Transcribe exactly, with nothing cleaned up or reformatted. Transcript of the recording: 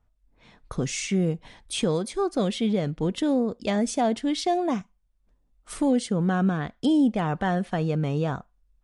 可是球球总是忍不住要笑出声来，负鼠妈妈一点办法也没有。